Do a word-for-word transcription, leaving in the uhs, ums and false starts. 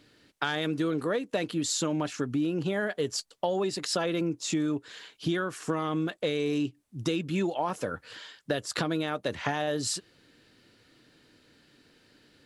I am doing great. Thank you so much for being here. It's always exciting to hear from a debut author that's coming out that has